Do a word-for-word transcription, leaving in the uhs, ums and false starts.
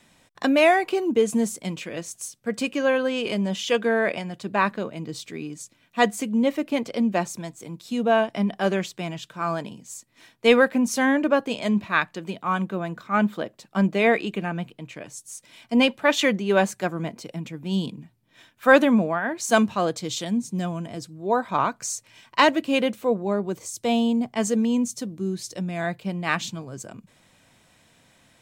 American business interests, particularly in the sugar and the tobacco industries, had significant investments in Cuba and other Spanish colonies. They were concerned about the impact of the ongoing conflict on their economic interests, and they pressured the U S government to intervene. Furthermore, some politicians, known as war hawks, advocated for war with Spain as a means to boost American nationalism.